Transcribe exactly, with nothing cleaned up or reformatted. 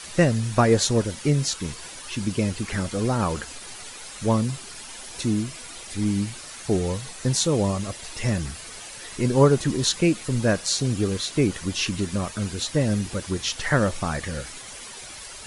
Then, by a sort of instinct, she began to count aloud. One, two, three, four, and so on up to ten, in order to escape from that singular state which she did not understand, but which terrified her.